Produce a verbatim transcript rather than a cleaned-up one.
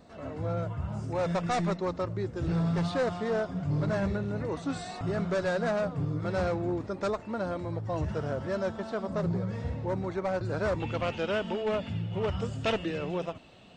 وثقافة وتربية الكشاف هي منها من الأسس ينبنى لها منها وتنطلق منها من مقاومة الإرهاب، لأن الكشافة تربية ومجابهة الإرهاب مكافحة الإرهاب هو هو التربية هو ثقافة.